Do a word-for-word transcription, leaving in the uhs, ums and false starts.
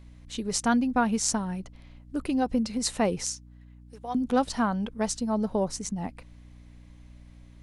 She was standing by his side, looking up into his face, with one gloved hand resting on the horse's neck.